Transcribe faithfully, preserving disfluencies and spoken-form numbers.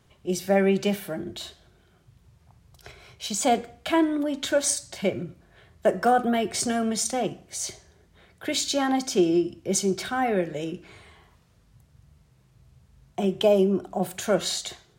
is very different. She said, can we trust him that God makes no mistakes? Christianity is entirely a game of trust.